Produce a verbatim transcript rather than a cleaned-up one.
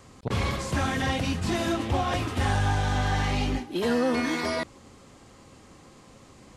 Star ninety-two point nine. You